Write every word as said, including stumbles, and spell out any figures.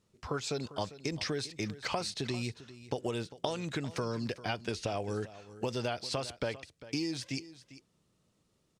person of interest in custody, but what is unconfirmed at this hour, whether that suspect is the